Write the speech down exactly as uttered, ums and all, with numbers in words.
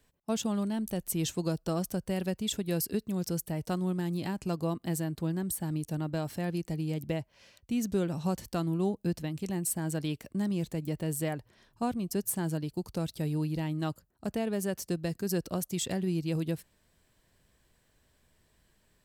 Hasonló nem tetszés fogadta azt a tervet is, hogy az öt-nyolc osztály tanulmányi átlaga ezentúl nem számítana be a felvételi jegybe. tízből hat tanuló, ötvenkilenc százalék nem ért egyet ezzel, harmincöt százalékuk tartja jó iránynak. A tervezet többek között azt is előírja, hogy a